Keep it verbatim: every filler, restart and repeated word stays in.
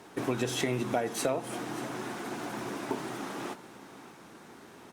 It will just change it by itself.